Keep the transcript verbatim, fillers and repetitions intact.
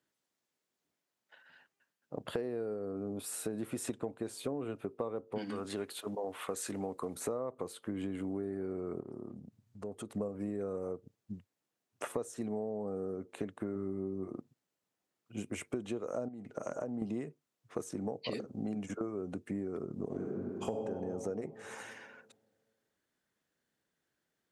Après, euh, c'est difficile comme question. Je ne peux pas répondre Mhm. directement, facilement comme ça, parce que j'ai joué euh, dans toute ma vie à facilement euh, quelques, je, je peux dire un, mille, un millier, facilement, Ok. un mille jeux depuis euh, dans les trente dernières années.